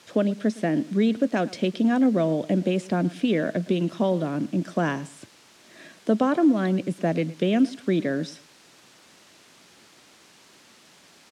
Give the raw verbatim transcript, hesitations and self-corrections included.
twenty percent read without taking on a role and based on fear of being called on in class. The bottom line is that advanced readers